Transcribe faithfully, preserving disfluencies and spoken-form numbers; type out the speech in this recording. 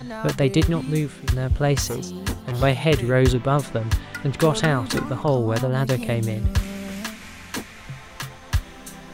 but they did not move from their places, and my head rose above them and got out at the hole where the ladder came in.